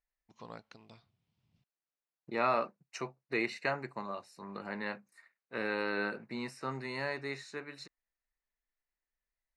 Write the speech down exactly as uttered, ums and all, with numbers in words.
bu konu hakkında? Ya çok değişken bir konu aslında. Hani e, bir insanın dünyayı değiştirebileceği